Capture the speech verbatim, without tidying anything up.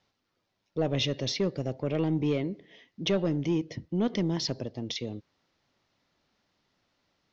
La vegetació que decora l'ambient, ja ho hem dit, no té massa pretensions.